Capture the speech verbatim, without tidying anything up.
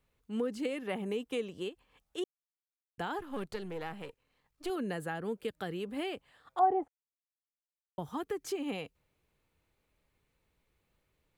मुझे रहने के लिए एक शानदार होटल मिला है जो नज़ारों के करीब है और इसके बहुत अच्छे हैं।